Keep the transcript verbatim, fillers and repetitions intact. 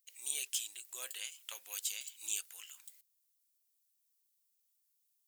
ni e kind gode to boche ni e polo.